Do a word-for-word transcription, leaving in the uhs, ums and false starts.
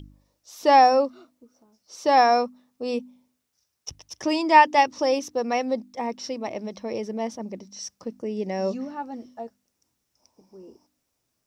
So, so we cleaned out that place, but my actually my inventory is a mess. I'm gonna just quickly, you know. You have an. Uh, wait.